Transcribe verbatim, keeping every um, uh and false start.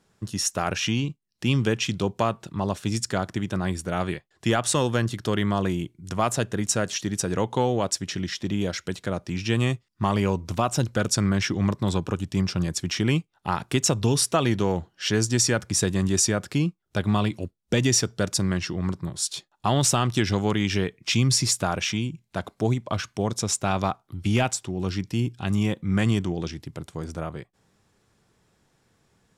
starší, tým väčší dopad mala fyzická aktivita na ich zdravie. Tí absolventi, ktorí mali dvadsať, tridsať, štyridsať rokov a cvičili štyri až päť krát týždenne, mali o dvadsať percent menšiu úmrtnosť oproti tým, čo necvičili. A keď sa dostali do šesťdesiatky, sedemdesiatky, tak mali o päťdesiat percent menšiu úmrtnosť. A on sám tiež hovorí, že čím si starší, tak pohyb a šport sa stáva viac dôležitý a nie menej dôležitý pre tvoje zdravie.